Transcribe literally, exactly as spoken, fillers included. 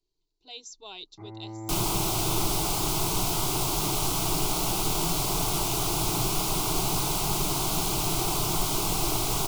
Place white with S.